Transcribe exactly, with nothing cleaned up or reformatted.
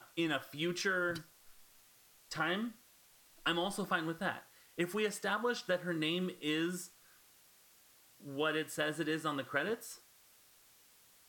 in a future time, I'm also fine with that. If we establish that her name is what it says it is on the credits,